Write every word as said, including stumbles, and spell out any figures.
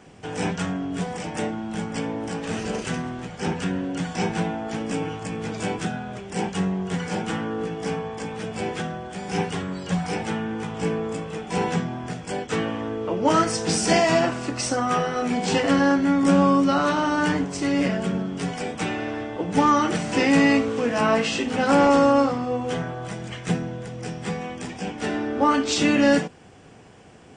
Once Pacific's on the general idea. I want to think what I should know. Want you to